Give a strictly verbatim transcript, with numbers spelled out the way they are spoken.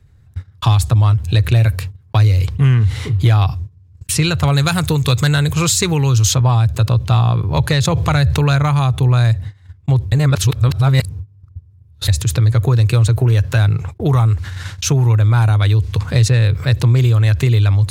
haastamaan Leclerc vai ei. Mm. Ja sillä tavalla niin vähän tuntuu, että mennään niin kuin sivuluisussa vaan, että tota, okei, okay, soppareita tulee, rahaa tulee, mutta enemmän menestystä, mikä kuitenkin on se kuljettajan uran suuruuden määräävä juttu. Ei se, että on miljoonia tilillä, mutta